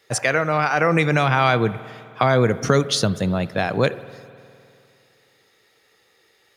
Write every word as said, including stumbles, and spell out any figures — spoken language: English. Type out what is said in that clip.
I don't know. I don't even know how I would how I would approach something like that. What